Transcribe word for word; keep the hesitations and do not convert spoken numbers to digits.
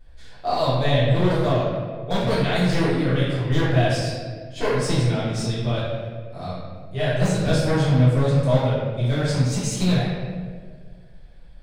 Oh man, who would have thought? one point nine oh E R A, career best. Shortened season, obviously, but um, yeah, that's the best version of Rosenthal that we've ever seen. sixteen